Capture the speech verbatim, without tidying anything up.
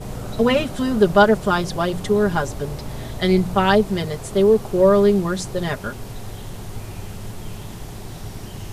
Away flew the butterfly's wife to her husband, and in five minutes they were quarreling worse than ever.